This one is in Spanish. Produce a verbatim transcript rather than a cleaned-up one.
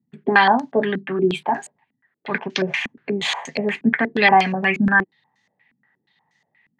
por los turistas, porque pues es, es espectacular. Además hay una